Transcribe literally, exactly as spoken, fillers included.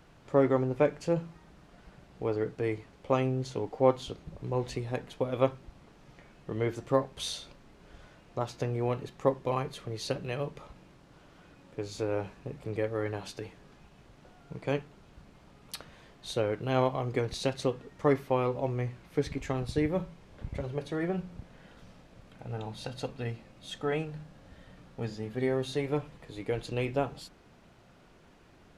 programming the vector, whether it be planes or quads, multi-hex, whatever. Remove the props. Last thing you want is prop bites when you're setting it up, because uh, it can get very nasty. Okay, so now I'm going to set up profile on my Frisky transceiver, transmitter even, and then I'll set up the screen with the video receiver, because you're going to need that.